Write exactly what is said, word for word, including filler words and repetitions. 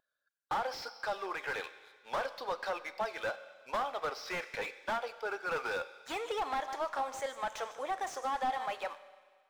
அரசு கல்லூரிகளில் மருத்துவ கல்வி பயில மாணவர் சேர்க்கை நடைபெறுகிறது. இந்திய மருத்துவ கவுன்சில் மற்றும் உலக சுகாதார மையம்